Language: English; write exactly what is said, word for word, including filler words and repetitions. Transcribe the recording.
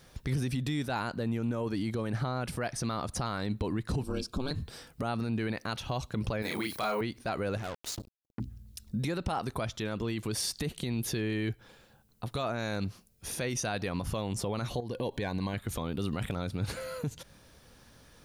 Because if you do that, then you'll know that you're going hard for X amount of time, but recovery is coming, rather than doing it ad hoc and playing it week by week. That really helps. The other part of the question, I believe, was sticking to... I've got um, Face I D on my phone, so when I hold it up behind the microphone, it doesn't recognise me.